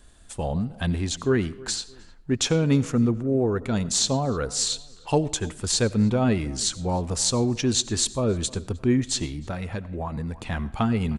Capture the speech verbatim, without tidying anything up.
Phon and his Greeks, returning from the war against Cyrus, halted for seven days while the soldiers disposed of the booty they had won in the campaign.